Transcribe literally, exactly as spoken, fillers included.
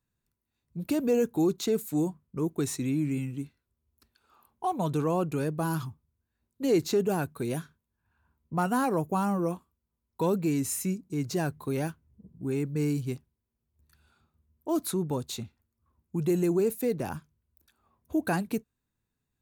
nke mere ka o chefuo na o kwesịrị iri nri. Ọ nọdụrụ ọdụ ebe ahụ na-echedo akụ ya ma na-arọkwa nrọ ka ọ ga-esi eji akụ ya wee mee ihe. Otu ụbọchị, udele wee fedaa hụ ka nkịta